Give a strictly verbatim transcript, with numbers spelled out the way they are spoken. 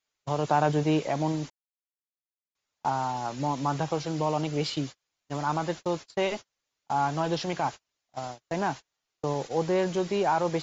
ধরো তারা যদি এমন আহ মাধ্যাকর্ষণ বল অনেক বেশি, যেমন আমাদের তো হচ্ছে আহ নয় দশমিক আট, তাই না? তো ওদের যদি আরো বেশি